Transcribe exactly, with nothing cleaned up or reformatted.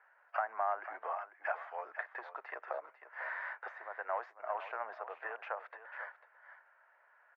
einmal über Erfolg diskutiert haben. Das Thema der neuesten Ausstellung ist aber Wirtschaft.